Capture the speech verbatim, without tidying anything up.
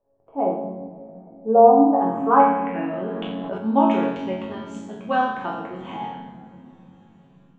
ten. Long and slightly curled, of moderate thickness and well covered with hair.